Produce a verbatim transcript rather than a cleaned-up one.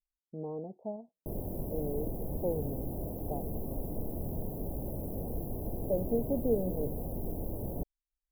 Monica A. Coleman dot com. Thank you for being here.